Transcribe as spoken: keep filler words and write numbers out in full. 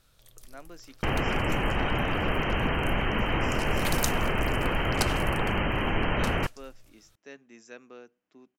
Number sequence is date of birth is ten December two